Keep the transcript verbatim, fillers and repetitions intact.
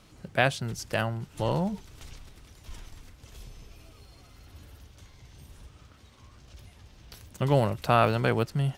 The Bastion's down low. I'm going up top. Is anybody with me?